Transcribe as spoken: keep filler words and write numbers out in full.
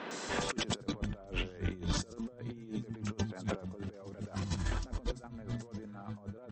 Suggested reportaže iz Srba i izbjegličkog centra kod Beograda. Nakon sedamnaest godina od rata